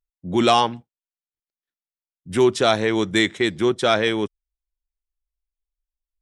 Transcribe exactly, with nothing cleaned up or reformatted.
गुलाम, जो चाहे वो देखे, जो चाहे वो